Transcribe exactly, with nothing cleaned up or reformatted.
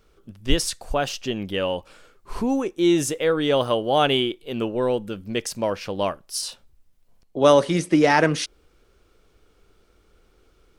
this question, Gil. Who is Ariel Helwani in the world of mixed martial arts? Well, he's the Adam